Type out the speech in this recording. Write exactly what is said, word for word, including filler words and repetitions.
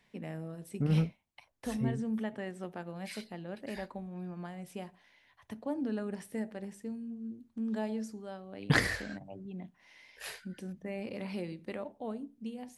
Grado, así que Ujú. tomarse Sí, un plato de sopa con ese calor era como mi mamá decía, ¿hasta cuándo, Laura? Usted parece un, un gallo sudado ahí, no sé, una gallina. Entonces era heavy, pero hoy día